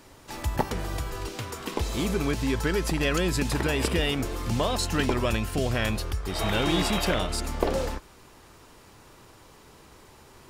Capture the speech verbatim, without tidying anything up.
Even with the ability there is in today's game, mastering the running forehand is no easy task.